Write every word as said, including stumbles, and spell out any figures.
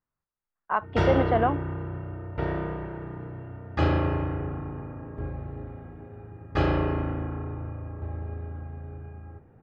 आप किचन में चलो।